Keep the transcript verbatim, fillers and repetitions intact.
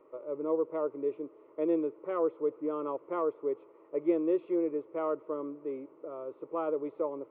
of an overpower condition. And then the power switch, the on-off power switch. Again, this unit is powered from the uh, supply that we saw on the